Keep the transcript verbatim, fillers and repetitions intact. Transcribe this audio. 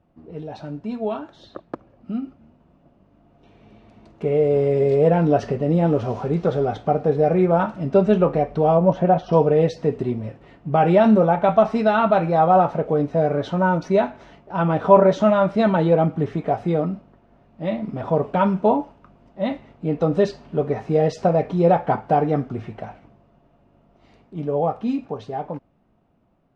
En las antiguas, ¿m? que eran las que tenían los agujeritos en las partes de arriba, entonces lo que actuábamos era sobre este trimmer. Variando la capacidad, variaba la frecuencia de resonancia. A mejor resonancia, mayor amplificación, ¿eh? mejor campo, ¿eh? y entonces lo que hacía esta de aquí era captar y amplificar. Y luego aquí, pues ya con